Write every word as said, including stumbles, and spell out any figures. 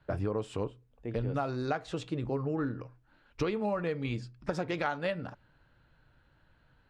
καθεί ο Ρώσος, να αλλάξει το σκηνικό ούλο. Και όχι μόνο εμείς, θα ξαπιέ κανένα.